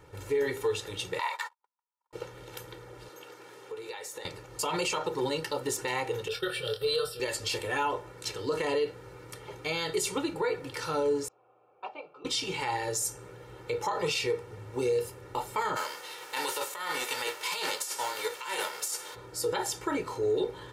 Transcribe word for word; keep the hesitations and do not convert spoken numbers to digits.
very first Gucci bag. What do you guys think? So I'll make sure I put the link of this bag in the description of the video so you guys can check it out, take a look at it. And it's really great because I think Gucci has a partnership with Affirm. And with Affirm, you can make payments on your items. So that's pretty cool.